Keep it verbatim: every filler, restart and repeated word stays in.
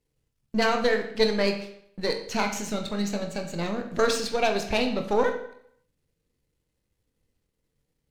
now they're going to make the taxes on twenty-seven cents an hour versus what I was paying before.